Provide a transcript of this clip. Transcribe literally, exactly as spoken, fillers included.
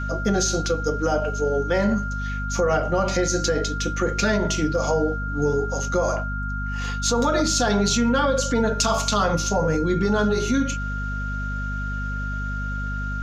I'm innocent of the blood of all men, for I have not hesitated to proclaim to you the whole will of God. So what he's saying is, you know, it's been a tough time for me. We've been under huge